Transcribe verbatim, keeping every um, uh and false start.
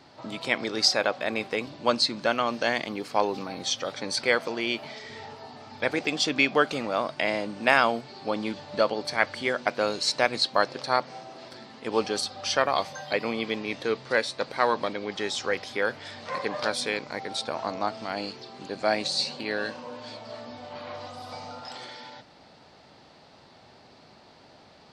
You can't really set up anything. Once you've done all that and you followed my instructions carefully, everything should be working well. And now when you double tap here at the status bar at the top, it will just shut off. I don't even need to press the power button, which is right here. I can press it. I can still unlock my device here.